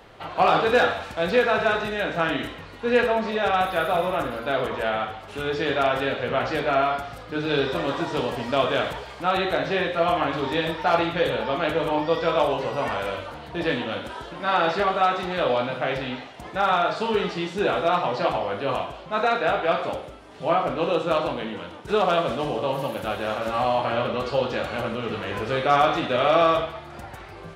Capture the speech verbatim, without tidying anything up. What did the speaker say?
好了，就这样，感谢大家今天的参与。这些东西啊，夹到都让你们带回家，就是谢谢大家今天的陪伴，谢谢大家就是这么支持我频道这样。然后也感谢彰化马铃薯今天大力配合，把麦克风都交到我手上来了，谢谢你们。那希望大家今天有玩得开心。那输赢其次啊，大家好笑好玩就好。那大家等一下不要走，我还有很多乐事要送给你们，之后还有很多活动送给大家，然后还有很多抽奖，还有很多有的没的，所以大家要记得。